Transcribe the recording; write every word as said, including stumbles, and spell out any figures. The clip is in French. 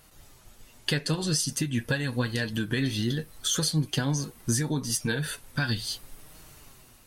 quatorze cité du Palais Royal de Belleville, soixante-quinze, zéro dix-neuf, Paris